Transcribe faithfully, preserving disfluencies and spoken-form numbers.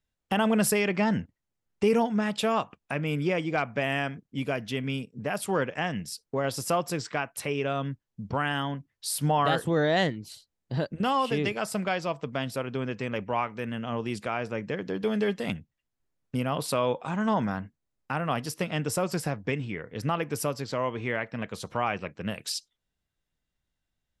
And I'm going to say it again. They don't match up. I mean, yeah, you got Bam, you got Jimmy. That's where it ends. Whereas the Celtics got Tatum, Brown, Smart. That's where it ends. No, they, they got some guys off the bench that are doing their thing, like Brogdon and all these guys. Like they're they're doing their thing, you know. So I don't know, man. I don't know. I just think, and the Celtics have been here. It's not like the Celtics are over here acting like a surprise, like the Knicks.